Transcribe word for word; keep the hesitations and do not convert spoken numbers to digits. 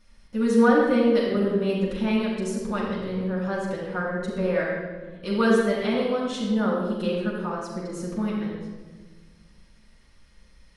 There was one thing that would have made the pang of disappointment in her husband harder to bear. It was that anyone should know he gave her cause for disappointment.